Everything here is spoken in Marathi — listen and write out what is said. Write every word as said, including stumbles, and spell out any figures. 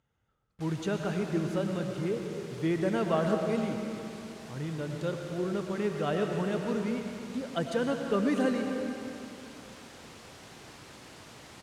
पुढच्या काही दिवसांमध्ये वेदना वाढत गेली आणि नंतर पूर्णपणे गायब होण्यापूर्वी ती अचानक कमी झाली.